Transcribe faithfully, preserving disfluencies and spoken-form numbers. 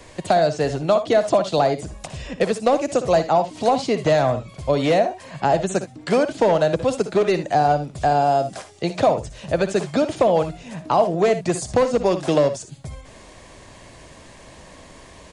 Tayo says Nokia Touchlight. If it's Nokia Touchlight, I'll flush it down. Oh yeah. Uh, if it's a good phone, and it puts the good in um uh, in quotes. If it's a good phone, I'll wear disposable gloves.